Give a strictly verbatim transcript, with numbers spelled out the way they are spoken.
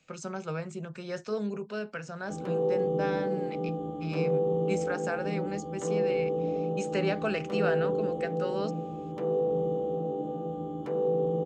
personas lo ven, sino que ya es todo un grupo de personas lo intentan, eh, eh, disfrazar de una especie de histeria colectiva, ¿no? Como que a todos